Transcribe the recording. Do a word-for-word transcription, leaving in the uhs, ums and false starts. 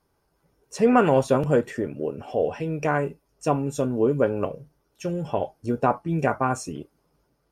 請問我想去屯門河興街浸信會永隆中學要搭邊架巴士